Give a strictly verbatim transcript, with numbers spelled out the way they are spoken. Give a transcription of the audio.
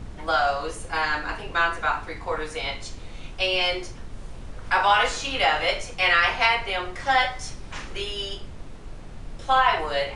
Lowe's. Um, I think mine's about three quarters inch. And I bought a sheet of it, and I had them cut the plywood